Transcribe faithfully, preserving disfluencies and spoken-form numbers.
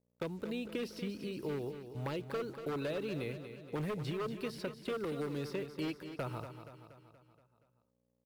Company के CEO Michael ओलेरी ने उन्हें जीवन के सच्चे लोगों में से एक कहा।